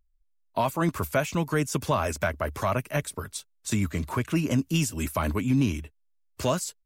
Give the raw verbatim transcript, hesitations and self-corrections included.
Offering professional-grade supplies backed by product experts so you can quickly and easily find what you need. Plus,